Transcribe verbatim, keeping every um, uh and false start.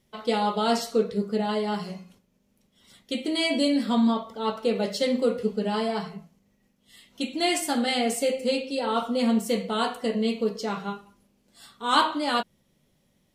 आपकी आवाज को ठुकराया है, कितने दिन हम आप, आपके वचन को ठुकराया है। कितने समय ऐसे थे कि आपने हमसे बात करने को चाहा, आपने आप